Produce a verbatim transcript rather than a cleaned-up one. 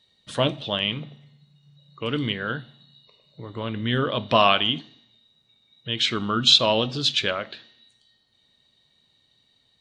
front plane, go to mirror. We're going to mirror a body. Make sure merge solids is checked.